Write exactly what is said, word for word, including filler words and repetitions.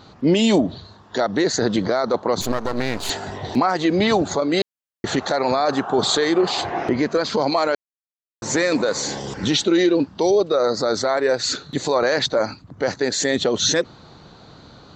mil cabeças de gado aproximadamente. Mais de mil famílias que ficaram lá de poceiros e que transformaram as fazendas, destruíram todas as áreas de floresta pertencentes ao centro